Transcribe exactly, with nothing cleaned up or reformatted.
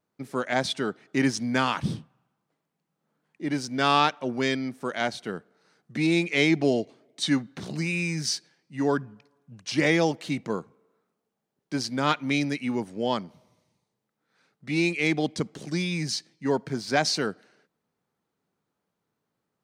for Esther. It is not. It is not a win for Esther. Being able to please your jail keeper does not mean that you have won. Being able to please your possessor